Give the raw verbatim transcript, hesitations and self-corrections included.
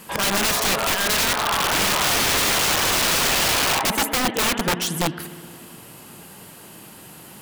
Es ist ein Erdrutschsieg.